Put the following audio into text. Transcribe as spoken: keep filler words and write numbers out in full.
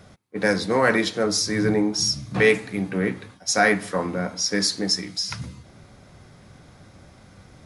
It has no additional seasonings baked into it aside from the sesame seeds.